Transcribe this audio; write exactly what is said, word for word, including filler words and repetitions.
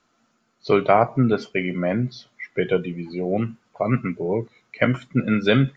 Soldaten des Regiments, später Division, Brandenburg kämpften in sämtlichen